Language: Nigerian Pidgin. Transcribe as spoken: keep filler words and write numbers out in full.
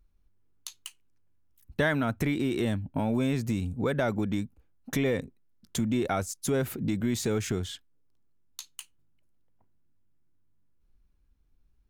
Time na three a m on Wednesday, weather go dey clear today at twelve degrees Celsius.